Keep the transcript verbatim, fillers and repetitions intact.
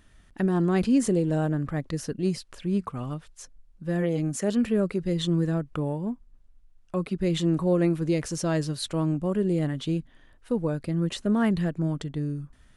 A man might easily learn and practice at least three crafts, varying sedentary occupation with outdoor, occupation calling for the exercise of strong bodily energy, for work in which the mind had more to do.